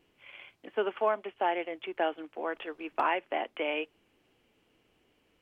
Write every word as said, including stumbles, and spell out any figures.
And so the Forum decided in two thousand four to revive that day